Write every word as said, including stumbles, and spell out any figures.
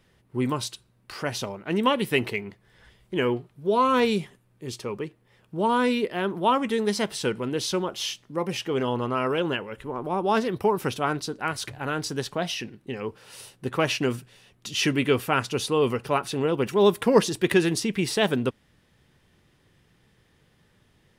we must press on. And you might be thinking, you know, why is Toby? Why um, why are we doing this episode when there's so much rubbish going on on our rail network? Why, why is it important for us to answer, ask and answer this question? You know, the question of should we go fast or slow over a collapsing rail bridge? Well, of course, it's because in C P seven, the